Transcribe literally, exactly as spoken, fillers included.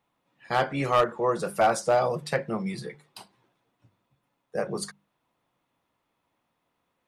Happy hardcore is a fast style of techno music that was